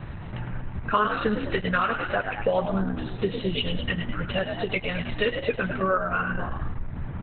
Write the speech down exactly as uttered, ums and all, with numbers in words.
Constans did not accept Baldwin's decision and protested against it to Emperor Manuel.